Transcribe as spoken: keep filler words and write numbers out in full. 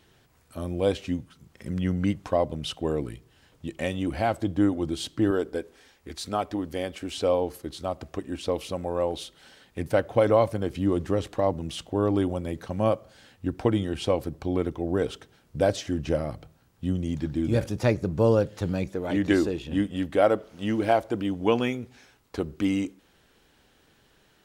unless you, you meet problems squarely. And you have to do it with a spirit that it's not to advance yourself, it's not to put yourself somewhere else. In fact, quite often, if you address problems squarely when they come up, you're putting yourself at political risk. That's your job. You need to do that. You have to take the bullet to make the right you decision. You do. You, you've got to, you have to be willing to be